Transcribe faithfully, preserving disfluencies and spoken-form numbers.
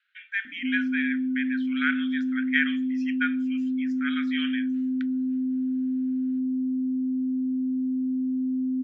Miles de venezolanos y extranjeros visitan sus instalaciones.